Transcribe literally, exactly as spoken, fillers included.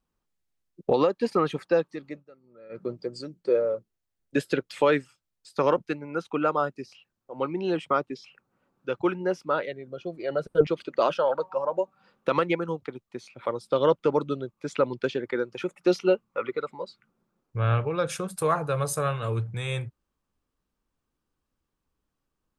والله تسلا انا شفتها كتير جدا. كنت نزلت ديستريكت خمسة، استغربت ان الناس كلها معاها تسلا. امال مين اللي مش معاه تسلا؟ ده كل الناس معاه. يعني لما اشوف يعني مثلا شفت بتاع عشرة عربيات كهرباء، ثمانية منهم كانت تسلا. فانا استغربت برضو ان التسلا منتشره كده. انت شفت تسلا قبل كده في مصر؟ ما بقول لك شفت واحدة مثلا او اتنين.